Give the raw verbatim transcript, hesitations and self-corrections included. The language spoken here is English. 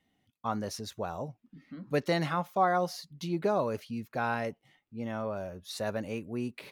on this as well. Mm-hmm. But then how far else do you go if you've got, you know, a seven, eight week